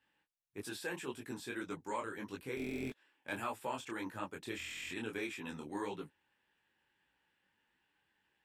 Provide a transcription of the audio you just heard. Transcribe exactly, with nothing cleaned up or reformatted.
It's essential to consider the broader implications and how fostering competition innovation in the world of